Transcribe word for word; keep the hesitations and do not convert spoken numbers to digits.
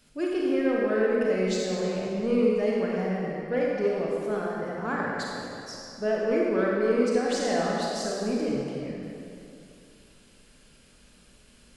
We could hear a word occasionally and knew they were having a great deal of fun at our expense, but we were amused ourselves, so we didn't care.